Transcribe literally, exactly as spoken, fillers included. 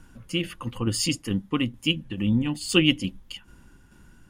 actif contre le système politique de l'Union soviétique.